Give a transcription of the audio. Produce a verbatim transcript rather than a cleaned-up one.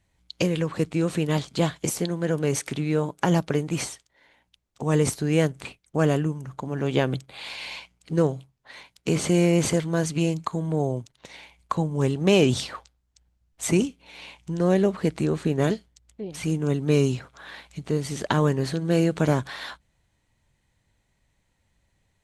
en el objetivo final. Ya, este número me describió al aprendiz o al estudiante o al alumno, como lo llamen. No, ese debe ser más bien como, como el medio, ¿sí? No el objetivo final, Sí. sino el medio. Entonces, ah, bueno, es un medio para